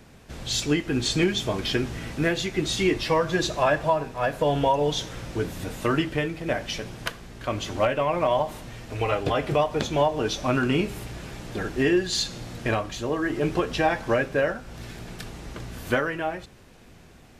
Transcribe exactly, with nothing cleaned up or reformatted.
sleep and snooze function, and as you can see, it charges iPod and iPhone models with the thirty pin connection. Comes right on and off, and what I like about this model is underneath there is an auxiliary input jack right there. Very nice.